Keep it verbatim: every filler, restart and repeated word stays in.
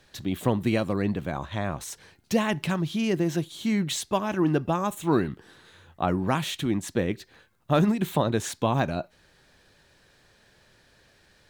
to me from the other end of our house. "Dad, come here, there's a huge spider in the bathroom." I rush to inspect, only to find a spider